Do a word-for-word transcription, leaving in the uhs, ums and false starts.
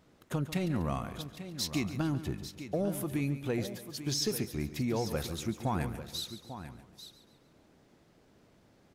containerized, skid-mounted, or for being placed specifically to your vessel's requirements.